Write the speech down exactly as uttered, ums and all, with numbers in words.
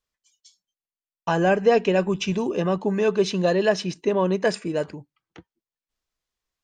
Alardeak erakutsi du emakumeok ezin garela sistema honetaz fidatu.